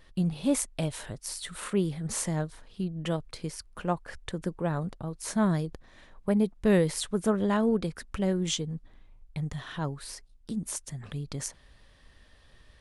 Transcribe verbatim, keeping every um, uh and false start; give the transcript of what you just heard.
In his efforts to free himself, he dropped his clock to the ground outside, when it burst with a loud explosion, and the house instantly disappeared.